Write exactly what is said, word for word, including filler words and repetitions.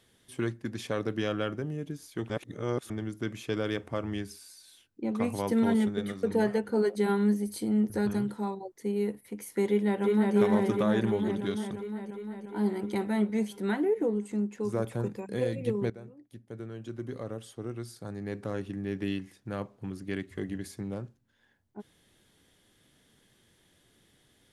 Sürekli dışarıda bir yerlerde mi yeriz? Yoksa e, kendimizde bir şeyler yapar mıyız? Ya büyük Kahvaltı ihtimalle olsun en butik azından. otelde kalacağımız için Hı hı. zaten kahvaltıyı fix verirler ama diğer Kahvaltı dahil mi olur diyorsun? aynen yani ben büyük ihtimalle öyle olur çünkü çoğu butik Zaten otelde e, öyle olur. gitmeden gitmeden önce de bir arar sorarız. Hani ne dahil ne değil, ne yapmamız gerekiyor gibisinden.